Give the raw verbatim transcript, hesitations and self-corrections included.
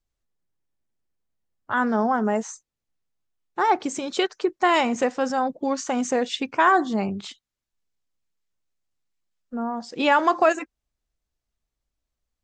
Ah, não, é mais. Ah, que sentido que tem? Você fazer um curso sem certificado, gente? Nossa. E é uma coisa.